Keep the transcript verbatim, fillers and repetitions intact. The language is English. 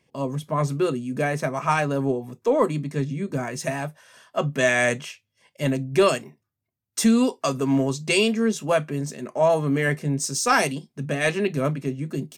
of responsibility. You guys have a high level of authority because you guys have a badge and a gun. Two of the most dangerous weapons in all of American society, the badge and the gun, because you can